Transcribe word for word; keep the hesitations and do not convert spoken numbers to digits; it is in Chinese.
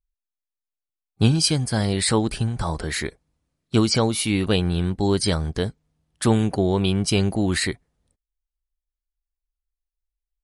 您现在收听到的是由肖旭为您播讲的中国民间故事